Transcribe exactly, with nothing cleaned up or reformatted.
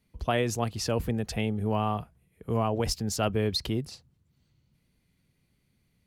players like yourself in the team who are who are Western Suburbs kids?